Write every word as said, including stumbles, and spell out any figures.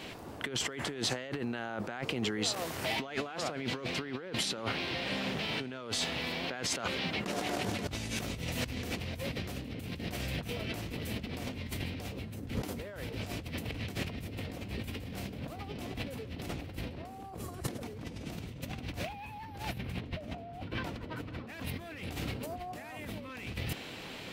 go straight to his head and uh, back injuries. Like last time, he broke three ribs, so who knows? Bad stuff. There he is.